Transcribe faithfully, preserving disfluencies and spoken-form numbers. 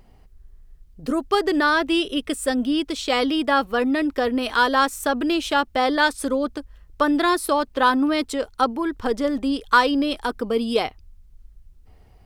ध्रुपद नांऽ दी इक संगीत शैली दा वर्णन करने आह्‌ला सभनें शा पैह्‌ला स्रोत पंदरां सौ त्रानुए च अबुल फजल दी आइन ए अकबरी ऐ।